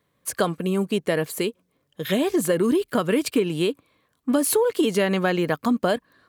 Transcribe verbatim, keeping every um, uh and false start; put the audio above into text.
کمپنیوں کی طرف سے غیر ضروری کوریج کے لیے وصول کی جانے والی رقم پر